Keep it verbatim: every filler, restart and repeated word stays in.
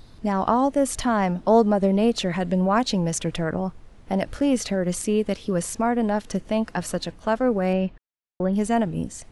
Now all this time, Old Mother Nature had been watching Mister Turtle, and it pleased her to see that he was smart enough to think of such a clever way of killing his enemies.